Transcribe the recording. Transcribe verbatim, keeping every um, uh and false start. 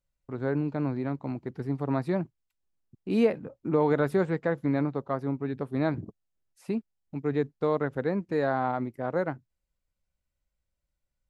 profesores nunca nos dieron como que toda esa información. Y eh, lo gracioso es que al final nos tocaba hacer un proyecto final, ¿sí? Un proyecto referente a mi carrera.